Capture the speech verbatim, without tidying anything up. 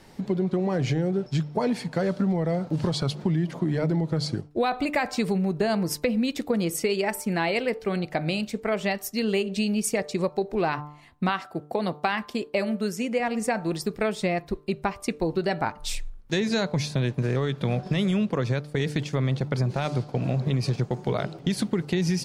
Podemos ter uma agenda de qualificar e aprimorar o processo político e a democracia. O aplicativo Mudamos permite conhecer e assinar eletronicamente projetos de lei de iniciativa popular. Marco Konopak é um dos idealizadores do projeto e participou do debate. Desde a Constituição de oitenta e oito, nenhum projeto foi efetivamente apresentado como iniciativa popular. Isso porque existe